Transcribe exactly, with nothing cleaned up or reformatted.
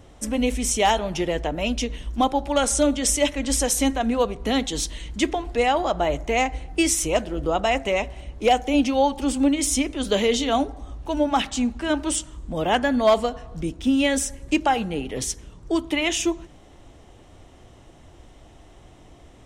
Beneficiaram diretamente uma população de cerca de sessenta mil habitantes de Pompéu, Abaeté e Cedro do Abaeté e atende outros municípios da região, como Martinho Campos, Morada Nova, Biquinhas e Paineiras. O trecho